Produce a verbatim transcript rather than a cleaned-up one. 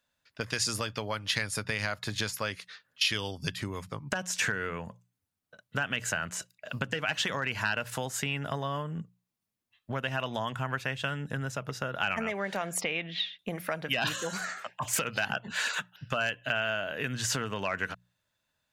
that this is like the one chance that they have to just like chill the two of them. That's true. That makes sense. But they've actually already had a full scene alone where they had a long conversation in this episode. I don't and know. And they weren't on stage in front of yeah. people. Also that. But uh, in just sort of the larger